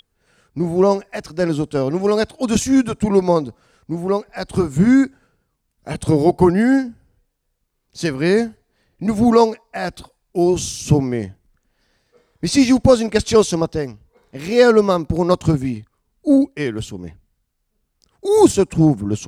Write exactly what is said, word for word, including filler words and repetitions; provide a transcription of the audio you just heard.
Nous voulons être dans les hauteurs. Nous voulons être au-dessus de tout le monde. Nous voulons être vus, être reconnus. C'est vrai. Nous voulons être au sommet. Mais si je vous pose une question ce matin, réellement pour notre vie, où est le sommet? Où se trouve le sommet?